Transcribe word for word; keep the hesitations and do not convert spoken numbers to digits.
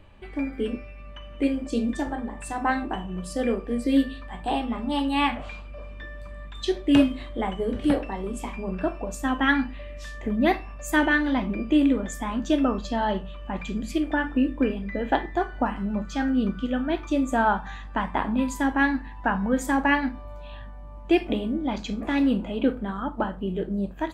Thông tin tin chính trong văn bản sao băng và một sơ đồ tư duy, và các em lắng nghe nha. Trước tiên là giới thiệu và lý giải nguồn gốc của sao băng. Thứ nhất, sao băng là những tia lửa sáng trên bầu trời và chúng xuyên qua khí quyển với vận tốc khoảng một trăm nghìn ki lô mét trên giờ và tạo nên sao băng và mưa sao băng. Tiếp đến là chúng ta nhìn thấy được nó bởi vì lượng nhiệt phát